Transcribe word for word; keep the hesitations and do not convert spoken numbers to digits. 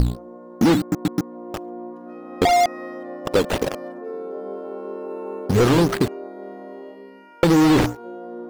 Вернул